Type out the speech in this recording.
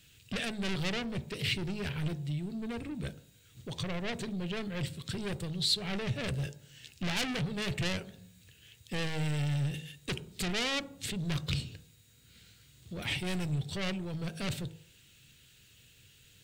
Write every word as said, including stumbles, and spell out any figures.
لأن الغرامة التأخيرية على الديون من الربا، وقرارات المجامع الفقهية تنص على هذا. لعل هناك اضطراب في النقل، وأحيانا يقال وما آفة